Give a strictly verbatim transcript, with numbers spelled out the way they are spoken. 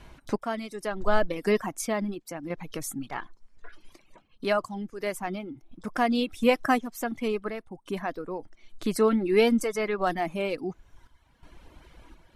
북한의 주장과 맥을 같이 하는 입장을 밝혔습니다. 이어 공 부대사는 북한이 비핵화 협상 테이블에 복귀하도록 기존 유엔 제재를 완화해 우